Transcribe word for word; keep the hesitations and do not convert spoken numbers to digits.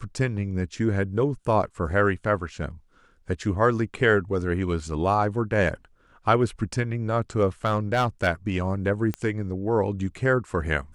pretending that you had no thought for Harry Feversham, that you hardly cared whether he was alive or dead. I was pretending not to have found out that beyond everything in the world you cared for him.